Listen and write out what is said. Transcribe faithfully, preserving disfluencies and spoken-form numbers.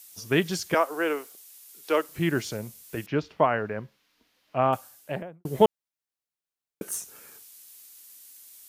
They just got rid of Doug Peterson. They just fired him. Uh, and one